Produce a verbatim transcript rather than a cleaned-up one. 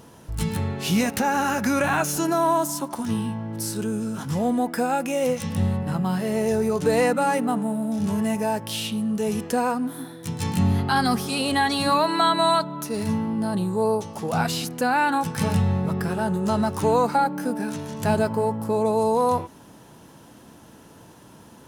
冷えたグラスの底に映るあの面影、名前を呼べば今も胸がきしんでいた。あの日何を守って何を壊したのかわからぬまま紅白がただ心を